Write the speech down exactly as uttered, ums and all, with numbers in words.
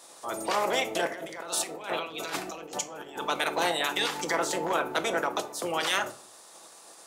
Kurang lebih ya tiga ratus ribuan kalau kita kalau dijual di tempat merek lain ya, itu tiga ratus ribuan, tapi udah dapat semuanya